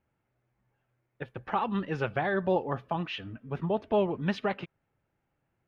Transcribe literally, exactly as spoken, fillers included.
If the problem is a variable or function with multiple misrecognition